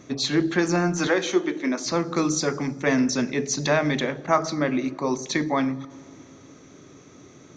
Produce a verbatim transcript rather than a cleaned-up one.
which represents the ratio between a circle's circumference and its diameter, approximately equals three point